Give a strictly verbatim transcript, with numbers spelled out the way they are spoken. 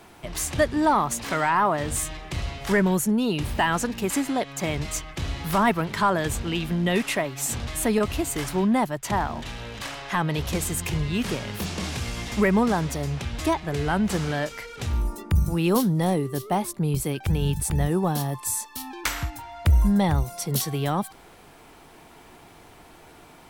that last for hours. Rimmel's new Thousand Kisses Lip Tint. Vibrant colours leave no trace, so your kisses will never tell. How many kisses can you give? Rimmel London. Get the London look. We all know the best music needs no words. Melt into the afternoon.